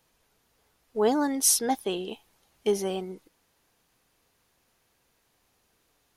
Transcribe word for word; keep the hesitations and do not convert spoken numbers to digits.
Wayland Smithee is a